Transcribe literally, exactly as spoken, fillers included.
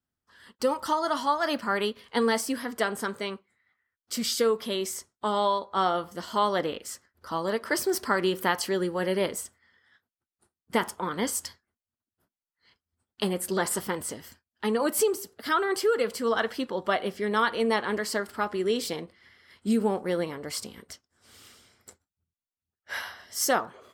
Don't call it a holiday party unless you have done something to showcase all of the holidays. Call it a Christmas party if that's really what it is. That's honest. And it's less offensive. I know it seems counterintuitive to a lot of people, but if you're not in that underserved population, you won't really understand. So,